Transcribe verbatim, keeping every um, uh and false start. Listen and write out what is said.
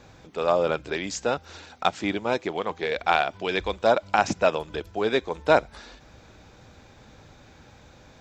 dado de la entrevista, afirma que bueno que ah, puede contar hasta donde puede contar.